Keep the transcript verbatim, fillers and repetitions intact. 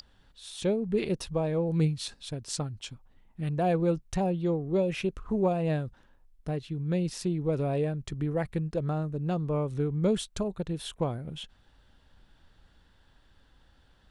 "So be it by all means," said Sancho, "and I will tell your worship who I am, that you may see whether I am to be reckoned among the number of the most talkative squires."